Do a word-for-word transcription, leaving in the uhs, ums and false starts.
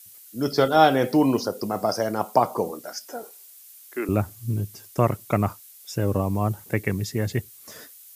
Nyt se on ääneen tunnustettu, mä pääsen enää pakoon tästä. Kyllä, nyt tarkkana seuraamaan tekemisiäsi